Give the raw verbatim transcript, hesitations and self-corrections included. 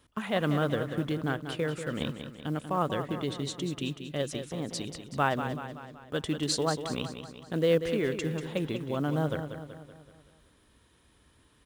I had a mother who did not care for me, and a father who did his duty, as he fancied, by me, but who disliked me, and they appear to have hated one another.